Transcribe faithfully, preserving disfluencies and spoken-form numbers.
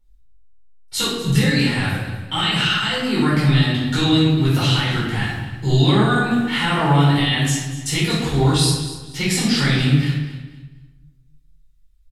So there you have it. I highly recommend going with the hybrid path. Learn how to run ads, take a course, take some training,